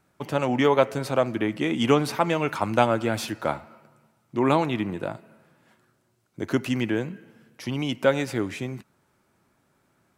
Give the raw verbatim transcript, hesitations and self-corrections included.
못하는 우리와 같은 사람들에게 이런 사명을 감당하게 하실까? 놀라운 일입니다. 근데 그 비밀은 주님이 이 땅에 세우신